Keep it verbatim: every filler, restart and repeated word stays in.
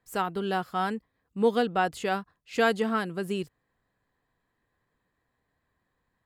سعد اللہ خان مغل بادشاہ شاہ جہان وزیر